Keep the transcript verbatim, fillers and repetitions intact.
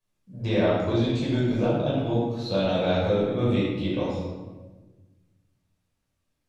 Der positive Gesamteindruck seiner Werke überwiegt jedoch.